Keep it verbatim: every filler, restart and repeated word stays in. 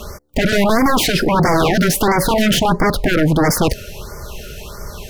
Podľa najnovších údajov dostalo finančnú podporu v dôsledku